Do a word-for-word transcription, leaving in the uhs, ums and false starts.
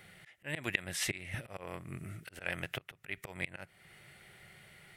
Nebudeme si zrejme toto pripomínať